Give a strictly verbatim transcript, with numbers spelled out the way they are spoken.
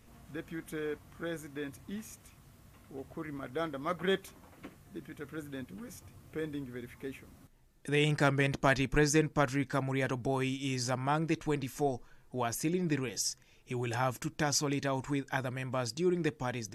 Deputy President East, Okuri Madanda Margaret, Deputy President West, pending verification. The incumbent party president Patrick Kamuriato Boy is among the twenty-four who are still in the race. He will have to tussle it out with other members during the party's